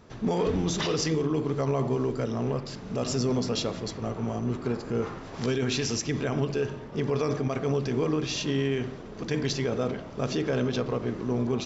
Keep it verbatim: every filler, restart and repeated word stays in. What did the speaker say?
Mă, mă supără singurul lucru că am luat golul care l-am luat, dar sezonul ăsta așa a fost până acum. Nu cred că voi reuși să schimb prea multe. Important că marcăm multe goluri și putem câștiga, dar la fiecare meci aproape luăm un gol.